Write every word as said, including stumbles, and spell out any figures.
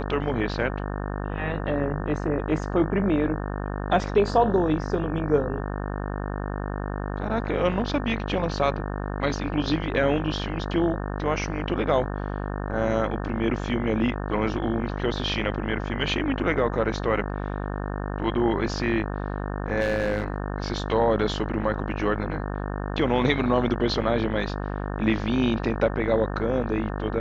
ator morrer, certo? É, é esse, esse foi o primeiro. Acho que tem só dois, se eu não me engano. Caraca, eu não sabia que tinha lançado. Mas, inclusive, é um dos filmes que eu, que eu acho muito legal. É, o primeiro filme ali, pelo menos o único que eu assisti, né? O primeiro filme, eu achei muito legal, cara, a história. Todo esse... É, essa história sobre o Michael B. Jordan, né? Que eu não lembro o nome do personagem, mas ele vinha tentar pegar o Wakanda e toda